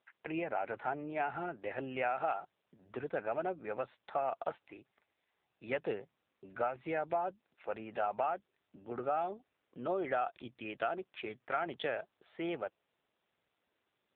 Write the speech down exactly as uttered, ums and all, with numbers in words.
राष्ट्रियराजधान्याः देहल्याः द्रुतगमनव्यवस्था अस्ति यत् गाजियाबाद, फरीदाबाद, गुड़गांव, नोएडा इत्येतानि क्षेत्राणि च सेवत्।